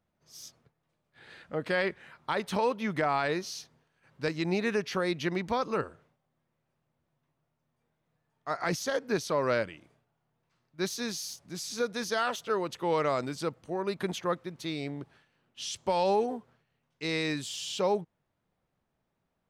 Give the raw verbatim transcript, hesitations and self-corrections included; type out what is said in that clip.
Okay? I told you guys that you needed to trade Jimmy Butler. I, I said this already. This is this is a disaster what's going on. This is a poorly constructed team. Spo is so